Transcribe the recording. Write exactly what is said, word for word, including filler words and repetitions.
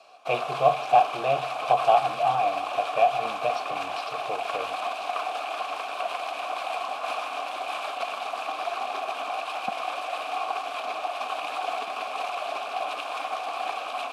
They forgot that lead, copper and iron have their own destinies to fulfill.